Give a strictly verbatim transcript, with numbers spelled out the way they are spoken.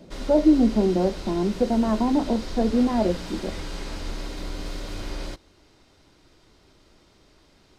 گاهی می‌پنداشتم که به مقام استادی نرسیده.